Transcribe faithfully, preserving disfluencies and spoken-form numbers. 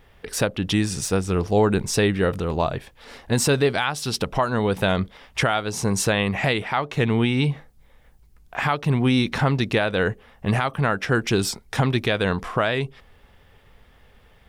accepted Jesus as their Lord and Savior of their life. And so they've asked us to partner with them, Travis, and saying, hey, how can we how can we come together and how can our churches come together and pray